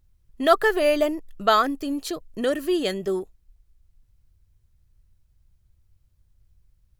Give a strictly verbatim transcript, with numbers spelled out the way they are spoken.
నొకవేళఁ బాఁతించు నుర్వి యందు